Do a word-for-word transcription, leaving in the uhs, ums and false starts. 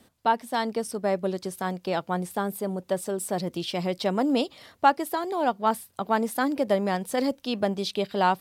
पाकिस्तान के सूबे बलूचिस्तान के अफगानिस्तान से मुत्तसिल सरहदी शहर चमन में पाकिस्तान और अफगानिस्तान के दरमियान सरहद की बंदिश के खिलाफ